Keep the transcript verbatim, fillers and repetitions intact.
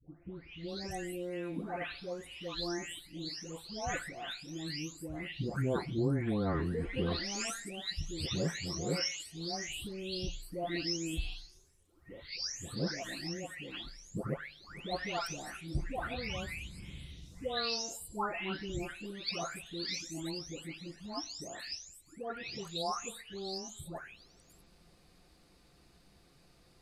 One of my new posts for once in this little paragraph, and I use them. What were you on the show? nineteen seventy-six. That's that class. So anyway, so what I'm doing next week across the street is Emily Dickinson Park. So I used to walk to school.